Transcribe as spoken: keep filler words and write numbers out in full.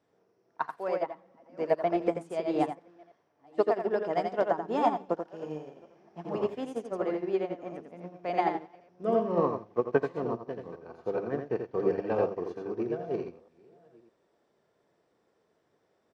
afuera de la penitenciaría. Yo calculo que adentro también, porque es muy difícil sobrevivir en, en, en un penal. No, no, protección no tengo, solamente estoy aislado por seguridad y